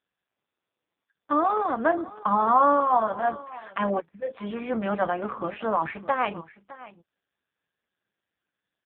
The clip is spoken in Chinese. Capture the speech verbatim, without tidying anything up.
哦，那哦那，哎，我觉得其实是没有找到一个合适的老师带你。